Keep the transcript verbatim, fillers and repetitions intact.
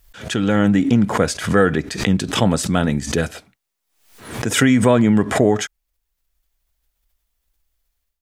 to learn the inquest verdict into Thomas Manning's death. The three-volume report